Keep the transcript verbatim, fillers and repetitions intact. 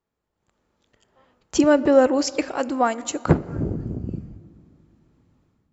тима белорусских одуванчик